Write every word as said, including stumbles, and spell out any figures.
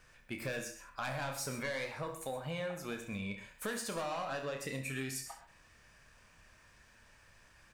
because I have some very helpful hands with me. First of all, I'd like to introduce